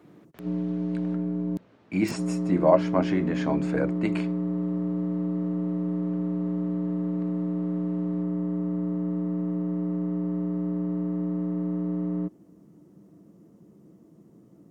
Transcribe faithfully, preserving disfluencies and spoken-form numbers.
Ist die Waschmaschine schon fertig?